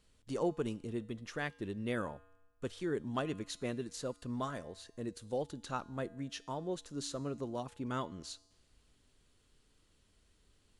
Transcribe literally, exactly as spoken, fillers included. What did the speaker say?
The opening, it had been contracted and narrow, but here it might have expanded itself to miles, and its vaulted top might reach almost to the summit of the lofty mountains.